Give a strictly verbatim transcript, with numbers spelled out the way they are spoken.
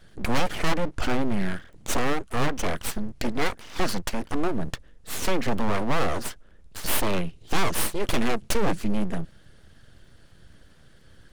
Great-hearted pioneer John R. Jackson did not hesitate a moment, stranger though it was, to say, "Yes, you can have two if you need them."